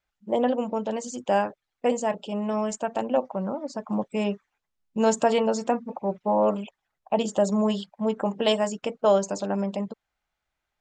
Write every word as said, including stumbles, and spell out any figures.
en algún punto necesita pensar que no está tan loco, ¿no? O sea, como que no está yéndose tampoco por aristas muy, muy complejas y que todo está solamente en tu...